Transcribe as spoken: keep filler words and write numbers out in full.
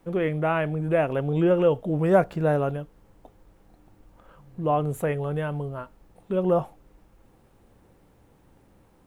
เรื่องตัวเองได้มึงแดกอะไรมึงเลือกเลยกูไม่อยากคิดอะไรแล้วเนี่ยรอจนเซ็งแล้วเนี่ยมึงอะเลือกเลย